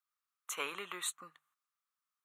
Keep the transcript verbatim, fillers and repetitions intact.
talelysten,